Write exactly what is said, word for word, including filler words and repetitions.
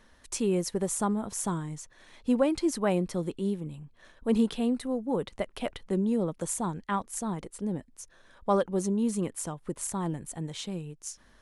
tears with a summer of sighs, he went his way until the evening, when he came to a wood that kept the mule of the sun outside its limits, while it was amusing itself with silence and the shades.